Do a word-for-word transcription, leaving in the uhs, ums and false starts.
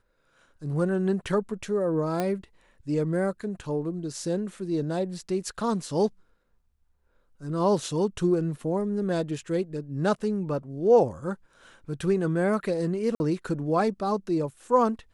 And when an interpreter arrived, the American told him to send for the United States consul, and also to inform the magistrate that nothing but war between America and Italy could wipe out the affront